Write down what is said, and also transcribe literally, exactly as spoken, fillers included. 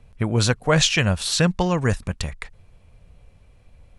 It was a question of simple arithmetic.